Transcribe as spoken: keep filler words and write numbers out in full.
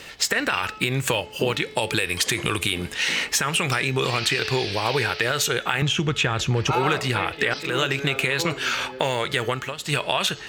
standard inden for hurtig opladningsteknologien. Samsung har en måde at håndtere det på. Huawei har deres egen supercharger, Motorola de har deres lader liggende i kassen, og ja, OnePlus de har også